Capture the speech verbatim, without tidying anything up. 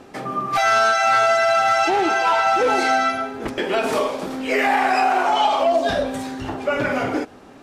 Let's go. Yeah!